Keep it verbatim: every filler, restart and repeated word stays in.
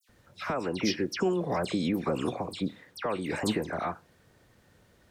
汉文帝是中华第一文皇帝，道理也很简单啊。